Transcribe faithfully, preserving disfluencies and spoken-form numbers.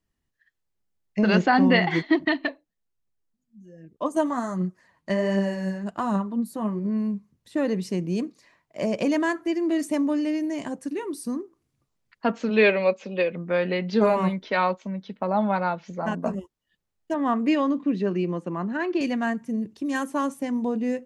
Sıra Evet, sende. doğrudur. O zaman eee, aa, bunu sor. hmm, Şöyle bir şey diyeyim. E, elementlerin böyle sembollerini hatırlıyor musun? Hatırlıyorum hatırlıyorum. Böyle Tamam. Civan'ınki, Altın'ınki falan var Ha, hafızamda. tamam. Tamam, bir onu kurcalayayım o zaman. Hangi elementin kimyasal sembolü